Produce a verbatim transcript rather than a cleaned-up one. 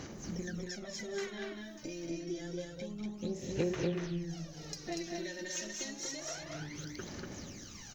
de la próxima semana, eh, día veintiuno, quince, para la de la sentencia.